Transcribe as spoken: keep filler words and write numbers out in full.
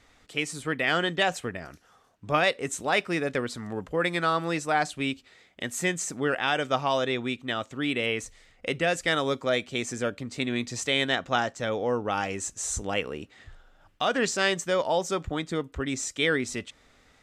cases were down and deaths were down. But it's likely that there were some reporting anomalies last week, and since we're out of the holiday week now three days, it does kind of look like cases are continuing to stay in that plateau or rise slightly. Other signs, though, also point to a pretty scary situation.